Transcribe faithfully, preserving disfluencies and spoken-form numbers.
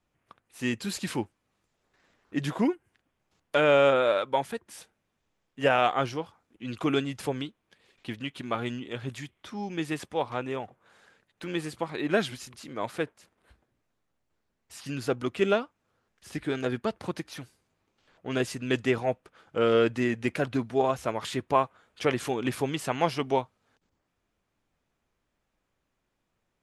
C'est tout ce qu'il faut. Et du coup, euh, bah en fait, il y a un jour, une colonie de fourmis qui est venue, qui m'a réuni- réduit tous mes espoirs à néant. Tous mes espoirs. Et là, je me suis dit, mais en fait, ce qui nous a bloqués là, c'est qu'on n'avait pas de protection. On a essayé de mettre des rampes, euh, des, des cales de bois, ça marchait pas. Tu vois, les, four- les fourmis, ça mange le bois.